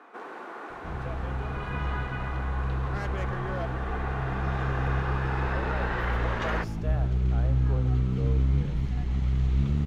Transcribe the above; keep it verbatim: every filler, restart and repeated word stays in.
All right, Baker, you're up. All right, for my stack, I am going to go with